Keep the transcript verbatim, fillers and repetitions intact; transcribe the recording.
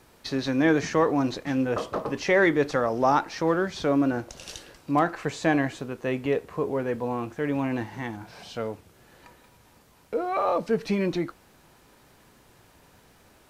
And they're the short ones, and the, the cherry bits are a lot shorter, so I'm going to mark for center so that they get put where they belong. thirty-one and a half, so oh, fifteen and three.